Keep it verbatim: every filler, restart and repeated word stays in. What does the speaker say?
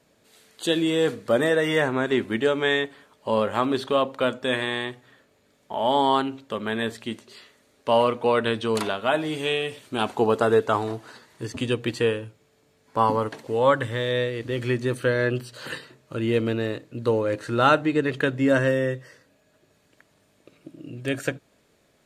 चलिए बने रहिए हमारी वीडियो में और हम इसको अब करते हैं ऑन। तो मैंने इसकी पावर कॉर्ड है जो लगा ली है, मैं आपको बता देता हूँ। इसकी जो पीछे पावर कॉर्ड है ये देख लीजिए फ्रेंड्स, और ये मैंने दो एक्स एल आर भी कनेक्ट कर दिया है, देख सकते